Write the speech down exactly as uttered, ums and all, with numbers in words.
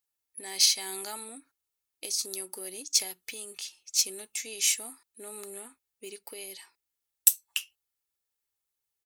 nashangamu ekinyogori kya pinki kiine otwisho n'omunwa birikwera.